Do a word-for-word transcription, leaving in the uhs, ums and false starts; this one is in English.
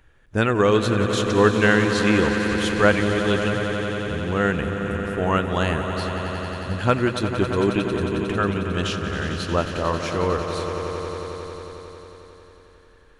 Then arose an extraordinary zeal for spreading religion and learning in foreign lands, and hundreds of devoted and determined missionaries left our shores.